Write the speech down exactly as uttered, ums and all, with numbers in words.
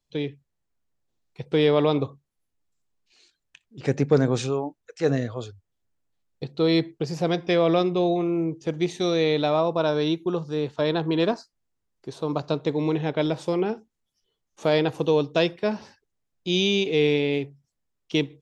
estoy, que estoy evaluando. ¿Y qué tipo de negocio tiene, José? Estoy precisamente evaluando un servicio de lavado para vehículos de faenas mineras, que son bastante comunes acá en la zona, faenas fotovoltaicas y eh, que